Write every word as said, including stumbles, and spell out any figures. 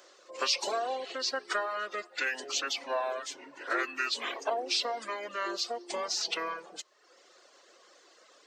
A squad is a guy that thinks he's fly and is also known as a buster.